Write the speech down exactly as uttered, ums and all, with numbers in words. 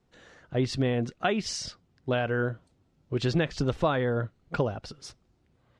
Iceman's ice ladder, which is next to the fire, collapses.